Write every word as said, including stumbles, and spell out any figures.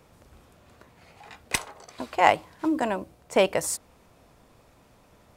Okay, I'm going to take a